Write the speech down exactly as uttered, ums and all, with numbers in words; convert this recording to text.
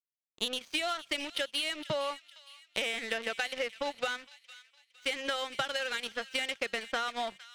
Inició hace mucho tiempo en los locales de FUCBAM, siendo un par de organizaciones que pensábamos